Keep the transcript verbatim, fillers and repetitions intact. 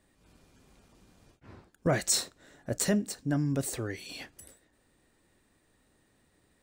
Right, attempt number three.